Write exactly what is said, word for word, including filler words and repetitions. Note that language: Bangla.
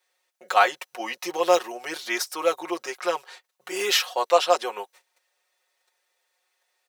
গাইড বইতে বলা রোমের রেস্তোরাঁগুলো দেখলাম বেশ হতাশাজনক।